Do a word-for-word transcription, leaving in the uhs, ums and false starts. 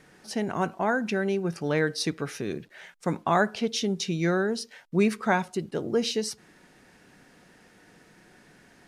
And on our journey with Laird Superfood, from our kitchen to yours, we've crafted delicious